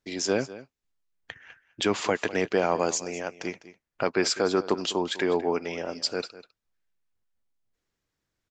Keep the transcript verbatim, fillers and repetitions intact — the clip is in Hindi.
चीज है जो फटने पे आवाज नहीं आती। अब इसका जो तुम सोच रहे हो वो नहीं आंसर।